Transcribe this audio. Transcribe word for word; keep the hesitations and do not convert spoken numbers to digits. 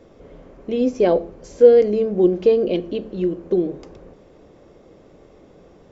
Lee Seow Ser Lim Boon Keng and Ip Yiu Tung